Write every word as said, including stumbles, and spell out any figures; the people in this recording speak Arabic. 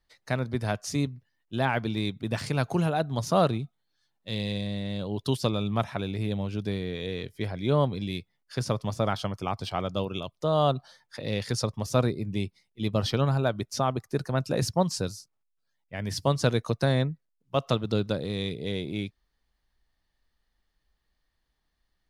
كانت بدها تسيب لاعب اللي بدخلها كل هالقد مصاري إيه وتوصل للمرحلة اللي هي موجودة فيها اليوم، اللي خسرت مصاري عشان ما تلعبش على دوري الأبطال، خسرت مصاري اللي اللي برشلونة هلا بتصعب كتير كمان تلاقي سبونسرز، يعني سبونسر ريكوتين بطل بده